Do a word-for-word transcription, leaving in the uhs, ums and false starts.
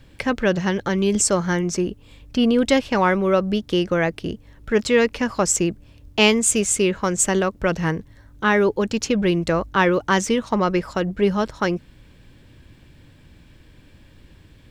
সুৰক্ষা প্ৰধান অনিল চৌহানজী, তিনিওটা সেৱাৰ মুৰব্বী কেইগৰাকী, প্ৰতিৰক্ষা সচিব, এন চি চিৰ সঞ্চালক প্ৰধান আৰু অতিথিবৃন্দ আৰু আজিৰ সমাৱেশত বৃহৎ সংখ্যক